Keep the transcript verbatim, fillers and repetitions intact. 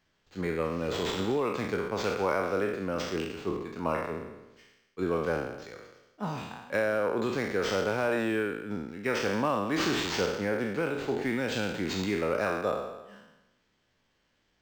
middagen så som igår och tänkte jag passa på att elda lite medan det är lite fuktigt i marken. Och det var väldigt trevligt. Oh. Eh, och då tänkte jag så här, det här är ju en ganska manlig sysselsättning. Det är väldigt få kvinnor jag känner till som gillar att elda.